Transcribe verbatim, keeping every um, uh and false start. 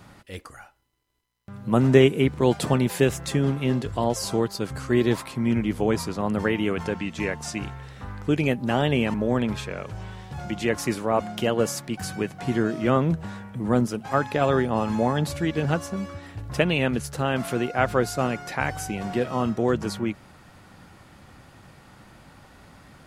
Acra. Monday, April twenty-fifth, tune into all sorts of creative community voices on the radio at W G X C, including at nine a.m. morning show. W G X C's Rob Gellis speaks with Peter Young, who runs an art gallery on Warren Street in Hudson. ten a.m. it's time for the Afrosonic Taxi, and get on board this week.